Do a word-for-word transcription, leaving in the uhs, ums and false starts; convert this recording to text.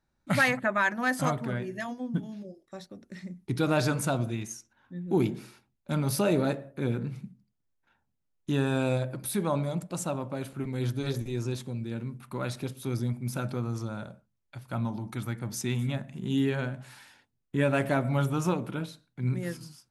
Vai acabar, não é só a Ok. tua vida, é um mundo, um mundo. Faz conta. E toda a gente sabe disso. Ui, Exatamente. eu não sei, vai, eh, eh, possivelmente passava para os primeiros dois dias a esconder-me, porque eu acho que as pessoas iam começar todas a, a ficar malucas da cabecinha e eh, ia dar cabo umas das outras. Mesmo.